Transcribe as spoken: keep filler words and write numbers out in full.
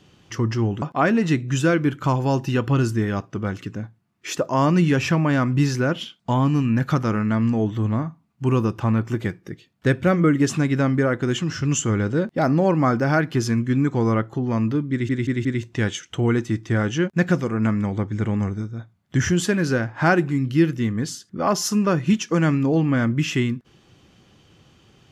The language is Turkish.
çocuğu oluyor. Ailece güzel bir kahvaltı yaparız diye yattı belki de. İşte anı yaşamayan bizler anın ne kadar önemli olduğuna burada tanıklık ettik. Deprem bölgesine giden bir arkadaşım şunu söyledi. Yani normalde herkesin günlük olarak kullandığı bir, bir, bir, bir ihtiyaç, tuvalet ihtiyacı ne kadar önemli olabilir Onur dedi. Düşünsenize her gün girdiğimiz ve aslında hiç önemli olmayan bir şeyin